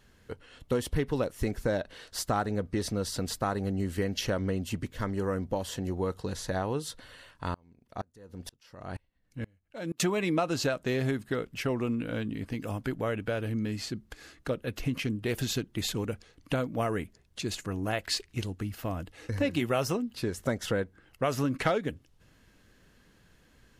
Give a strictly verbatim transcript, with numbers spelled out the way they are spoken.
Those people that think that starting a business and starting a new venture means you become your own boss and you work less hours, um, I dare them to try. Yeah. And to any mothers out there who've got children and you think, oh, I'm a bit worried about him, he's got attention deficit disorder, don't worry. Just relax, it'll be fine. Thank you, Ruslan. Cheers. Thanks, Fred. Ruslan Kogan.